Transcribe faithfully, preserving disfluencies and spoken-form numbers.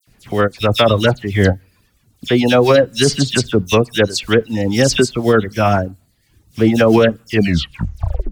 for it because I thought I left it here. But you know what? This is just a book that it's written in. Yes, it's the Word of God. But you know what? It is